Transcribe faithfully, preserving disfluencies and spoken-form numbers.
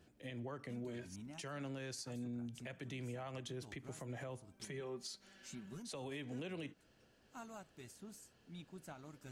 and working with journalists and epidemiologists, people from the health fields. So it literally